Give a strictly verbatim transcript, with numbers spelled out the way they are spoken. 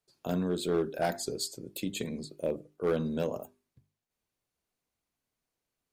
unreserved access to the teachings of Aaron Milla.